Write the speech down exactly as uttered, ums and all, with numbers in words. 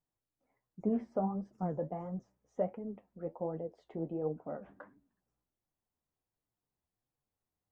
These songs are the band's second recorded studio work.